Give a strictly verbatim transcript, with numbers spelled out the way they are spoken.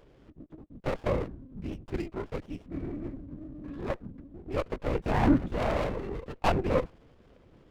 Kaliber takich jak to powiedziałem, za Anglii.